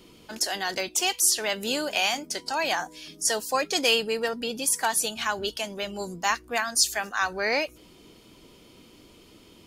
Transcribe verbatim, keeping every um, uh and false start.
To another tips, review, and tutorial. So for today, we will be discussing how we can remove backgrounds from our